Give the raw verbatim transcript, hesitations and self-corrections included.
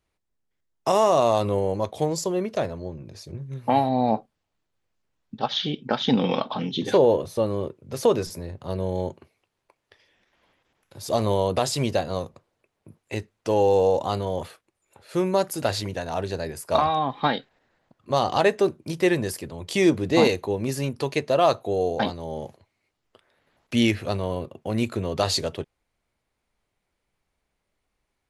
ああ、あの、まあ、コンソメみたいなもんですよね。ああ、だし、だしのような感じですか？そう、その、だそうですね。あの、そあの、だしみたいな、えっと、あの、ふ粉末だしみたいなのあるじゃないですか。ああー、はい、まあ、あれと似てるんですけども、キューブで、はい、こう、水に溶けたら、こう、あはい。の、ビーフ、あの、お肉の出汁が取